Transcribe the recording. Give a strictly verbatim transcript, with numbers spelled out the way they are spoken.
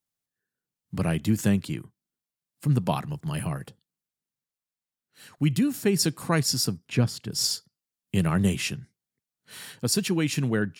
But I do thank you from the bottom of my heart. We do face a crisis of justice in our nation, a situation where